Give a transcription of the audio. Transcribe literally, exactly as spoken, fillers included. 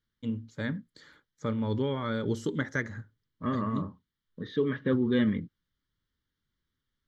فاهم؟ فالموضوع والسوق محتاجها. اه فاهمني؟ اه السوق محتاجه جامد.